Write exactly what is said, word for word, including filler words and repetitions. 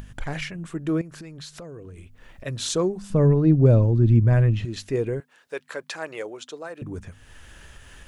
passion for doing things thoroughly, and so thoroughly well did he manage his theater that Catania was delighted with him.